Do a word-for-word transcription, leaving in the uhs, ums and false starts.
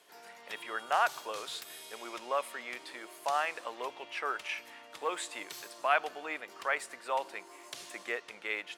And if you are not close, then we would love for you to find a local church close to you that's Bible-believing, Christ-exalting, and to get engaged